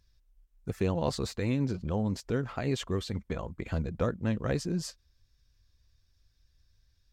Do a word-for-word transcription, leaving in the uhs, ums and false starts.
The film also stands as Nolan's third highest grossing film behind The Dark Knight Rises